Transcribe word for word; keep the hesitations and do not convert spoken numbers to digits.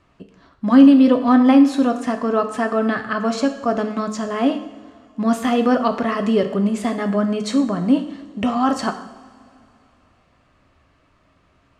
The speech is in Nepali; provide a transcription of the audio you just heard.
मैले मेरो अनलाइन सुरक्षाको रक्षा गर्न आवश्यक कदम नचलाए म साइबर अपराधीहरूको निशाना बन्नेछु भन्ने डर छ।